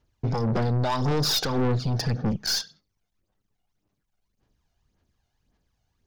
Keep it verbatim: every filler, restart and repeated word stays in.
followed by novel stoneworking techniques.